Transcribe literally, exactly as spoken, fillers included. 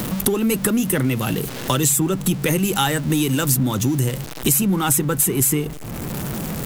तोल में कमी करने वाले, और इस सूरत की पहली आयत में ये लफ्ज मौजूद है। इसी मुनासिबत से इसे